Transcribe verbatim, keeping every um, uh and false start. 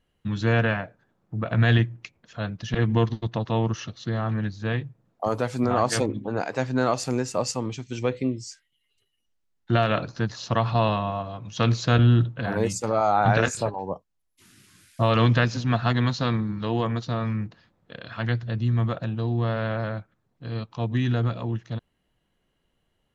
مزارع وبقى ملك. فانت شايف برضو تطور الشخصية عامل ازاي. اه تعرف ان انا اصلا، عجبني. انا تعرف ان انا اصلا لسه اصلا ما شفتش فايكنجز. لا لا، الصراحة مسلسل انا يعني. لسه بقى انت عايز عايز، اسمعه بقى. اه لو انت عايز تسمع حاجة مثلا اللي هو مثلا حاجات قديمة بقى اللي هو آه، قبيلة بقى والكلام